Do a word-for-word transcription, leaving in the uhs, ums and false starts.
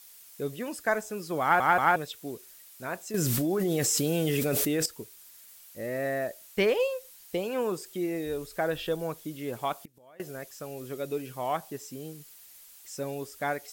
Eu vi uns caras sendo zoados, mas tipo, nada desses bullying assim, gigantesco. É, tem, tem os que os caras chamam aqui de rock boys, né? Que são os jogadores de rock, assim. Que são os caras que